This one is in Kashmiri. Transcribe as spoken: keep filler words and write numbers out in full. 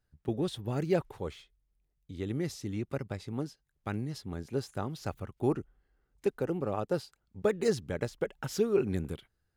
بہٕ گوس واریاہ خوش ییٚلہ مےٚ سلیپر بسہ منٛز پننس منزلس تام سفر کوٚر تہٕ کٔرٕم راتس بٔڑس بیڈس پیٹھ اصل نیندر۔